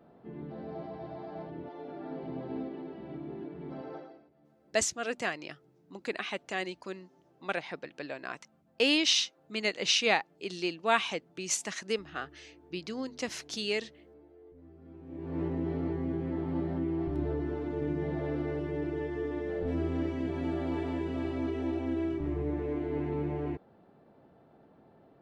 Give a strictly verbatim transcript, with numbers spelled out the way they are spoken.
بس مرة تانية ممكن أحد تاني يكون مرة يحب البالونات. إيش من الأشياء اللي الواحد بيستخدمها بدون تفكير